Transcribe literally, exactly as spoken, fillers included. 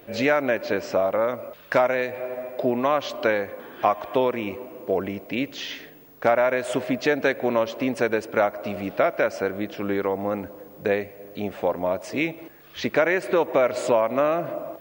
Strategia necesară, care cunoaște actorii politici, care are suficiente cunoștințe despre activitatea Serviciului Român de Informații și care este o persoană